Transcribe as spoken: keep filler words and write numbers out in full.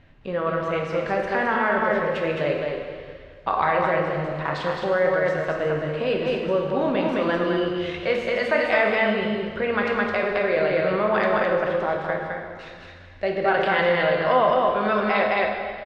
You know what I'm saying? So it's kind of hard to differentiate like, like an artist that has a passion for it versus somebody that's like, hey, this was booming, so let me. It's it's like every pretty much much every area. Like remember when everybody was a photographer, like they bought a Canon and like oh oh remember.